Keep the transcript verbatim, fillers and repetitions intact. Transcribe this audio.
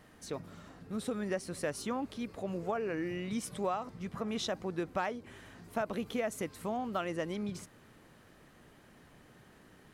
Nous sommes une association qui promouvoit l'histoire du premier chapeau de paille fabriqué à cette fonte dans les années mille.